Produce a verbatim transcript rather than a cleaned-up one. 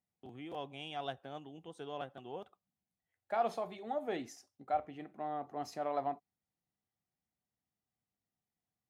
Tu viu alguém alertando, um torcedor alertando o outro? Cara, eu só vi uma vez um cara pedindo pra uma, pra uma senhora levantar.